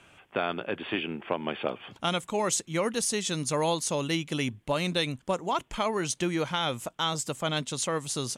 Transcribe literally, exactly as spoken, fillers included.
than a decision from myself. And of course, your decisions are also legally binding, but what powers do you have as the Financial Services